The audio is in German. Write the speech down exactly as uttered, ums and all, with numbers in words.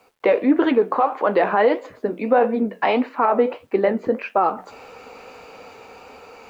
Der übrige Kopf und der Hals sind überwiegend einfarbig glänzend schwarz.